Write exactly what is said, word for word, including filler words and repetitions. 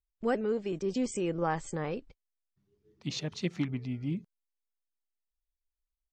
What movie did you see last night? دیشب چه فیلمی دیدی؟